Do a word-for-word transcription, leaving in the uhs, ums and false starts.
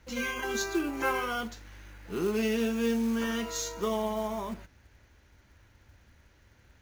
Used to not living next door.